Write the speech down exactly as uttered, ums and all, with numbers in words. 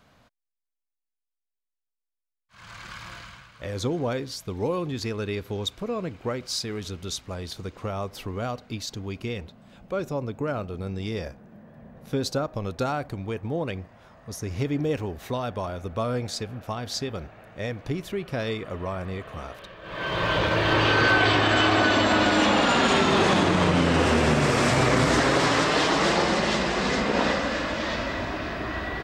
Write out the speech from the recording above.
As always, the Royal New Zealand Air Force put on a great series of displays for the crowd throughout Easter weekend, both on the ground and in the air. First up on a dark and wet morning was the heavy metal flyby of the Boeing seven fifty-seven and P three K Orion aircraft.